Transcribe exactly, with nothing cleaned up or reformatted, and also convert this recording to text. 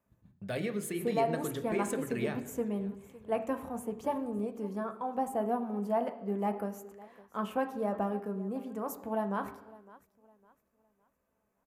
C'est l'annonce qui a marqué ce début de semaine. L'acteur français Pierre Niney devient ambassadeur mondial de Lacoste, un choix qui est apparu comme une évidence pour la marque.